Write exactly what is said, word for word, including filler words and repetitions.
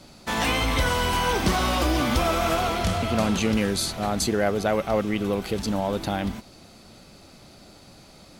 You know, in juniors uh, in Cedar Rapids, I, w- I would read to little kids, you know, all the time.